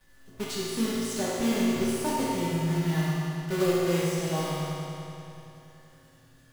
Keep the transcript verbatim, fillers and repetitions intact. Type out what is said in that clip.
But she seemed to start feeling he was suffocating her now, the way it raced along.